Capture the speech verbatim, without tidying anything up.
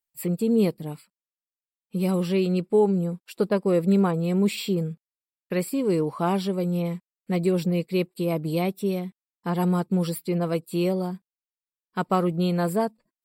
сантиметров. Я уже и не помню, что такое внимание мужчин. Красивые ухаживания, надежные крепкие объятия, аромат мужественного тела. А пару дней назад